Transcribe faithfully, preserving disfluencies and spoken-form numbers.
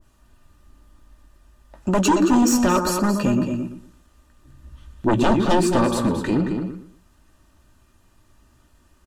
Would you please stop smoking? Would you please stop smoking?